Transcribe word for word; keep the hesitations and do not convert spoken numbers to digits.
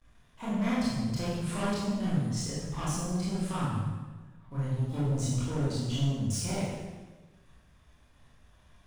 Had Manton taken frightened notice at the possibility of fine, or had he given his employer's enjoyment scare?